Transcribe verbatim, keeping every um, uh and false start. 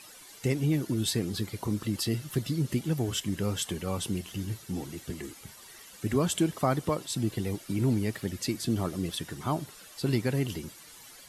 Den her udsendelse kan kun blive til, fordi en del af vores lyttere støtter os med et lille månedligt beløb. Vil du også støtte Kvartibold, så vi kan lave endnu mere kvalitetsindhold om F C København, så ligger der et link